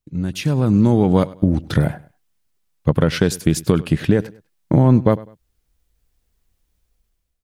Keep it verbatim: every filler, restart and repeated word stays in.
Начало нового утра. По прошествии стольких лет он по